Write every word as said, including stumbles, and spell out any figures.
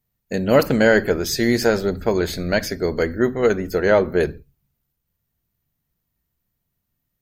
In North America, the series has been published in Mexico by Grupo Editorial Vid.